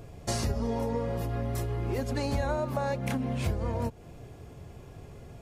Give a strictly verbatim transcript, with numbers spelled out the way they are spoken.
It's beyond my control.